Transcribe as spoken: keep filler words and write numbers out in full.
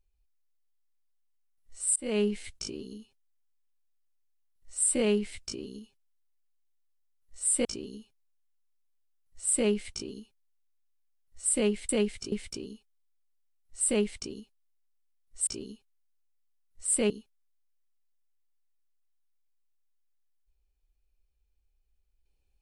safety, safety, city, safety, safe, safety, safety, city, say,